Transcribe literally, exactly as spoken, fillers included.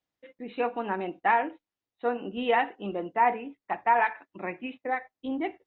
Descripció fonamentals són guies, inventaris, catàlegs, registre, índex